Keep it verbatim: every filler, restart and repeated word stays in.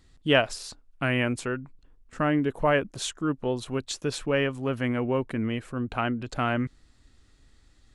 "Yes," I answered, trying to quiet the scruples which this way of living awoke in me from time to time.